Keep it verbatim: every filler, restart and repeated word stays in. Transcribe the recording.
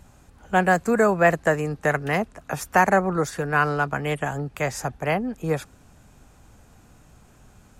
La natura oberta d'Internet està revolucionant la manera en què s'aprèn i es